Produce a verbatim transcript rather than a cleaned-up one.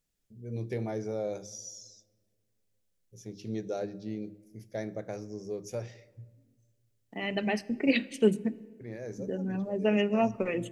Eu não tenho mais as, essa intimidade de ficar indo para casa dos outros, sabe? É, ainda mais com crianças, né? É, Já não é exatamente, mais a criança. mesma coisa.